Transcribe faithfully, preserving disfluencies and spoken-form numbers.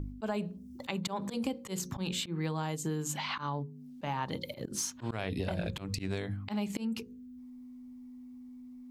But I I don't think at this point she realizes how bad it is. Right, yeah, and, I don't either. And I think